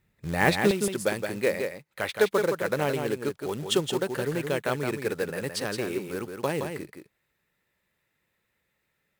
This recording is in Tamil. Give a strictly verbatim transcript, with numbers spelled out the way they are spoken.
நேஷனலைஸ்டு பேங்க்குங்க கஷ்டப்படுற கடனாளிகளுக்கு கொஞ்சம் கூட கருணை காட்டாம இருக்கிறத நினைச்சாலே வெறுப்பா இருக்கு.